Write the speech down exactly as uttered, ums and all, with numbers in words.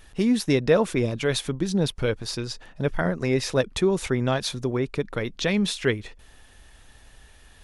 He used the Adelphi address for business purposes, and apparently he slept two or three nights of the week at Great James Street.